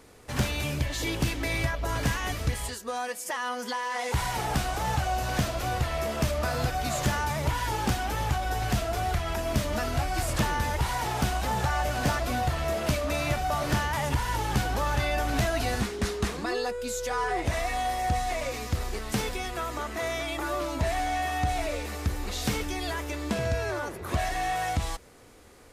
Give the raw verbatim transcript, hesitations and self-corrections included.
She keep me up all night. This is what it sounds like. My lucky strike. My lucky strike. Your body rocking, keep me up all night. One in a million. My lucky strike. Hey, you're taking all my pain away. You're shaking like an earthquake.